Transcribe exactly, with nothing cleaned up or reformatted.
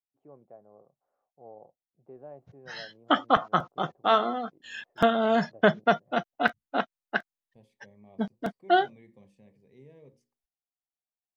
清みたいのをデザインするのが日本人のやってるところだし、らしいですね。確かに、まあ、作るのは無理かもしれないけど、エーアイ を